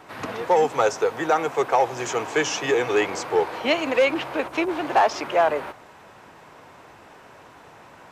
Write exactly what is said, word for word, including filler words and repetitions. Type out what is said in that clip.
Frau Hofmeister, wie lange verkaufen Sie schon Fisch hier in Regensburg? Hier in Regensburg fünfunddreißig Jahre.